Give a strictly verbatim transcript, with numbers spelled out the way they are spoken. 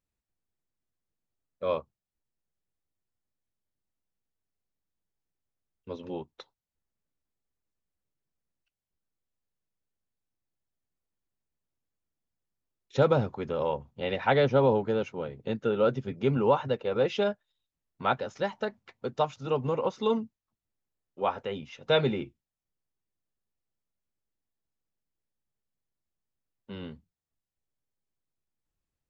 اه، مظبوط. شبه كده، اه يعني حاجه شبهه كده شويه. انت دلوقتي في الجيم لوحدك يا باشا، معاك اسلحتك، ما بتعرفش تضرب نار اصلا، وهتعيش هتعمل ايه؟ امم.